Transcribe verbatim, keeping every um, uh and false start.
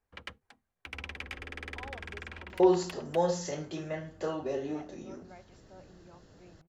Holds the most sentimental value to you?